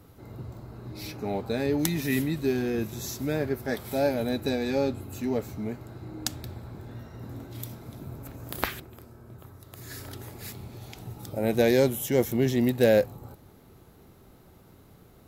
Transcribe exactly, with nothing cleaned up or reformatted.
Je suis content. Et oui, j'ai mis de, du ciment réfractaire à l'intérieur du tuyau à fumer. À l'intérieur du tuyau à fumer, j'ai mis de la